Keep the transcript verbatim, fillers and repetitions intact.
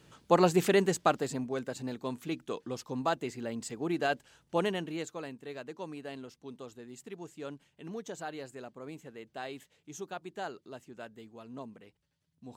Por las diferentes partes envueltas en el conflicto, los combates y la inseguridad ponen en riesgo la entrega de comida en los puntos de distribución en muchas áreas de la provincia de Táiz y su capital, la ciudad de igual nombre.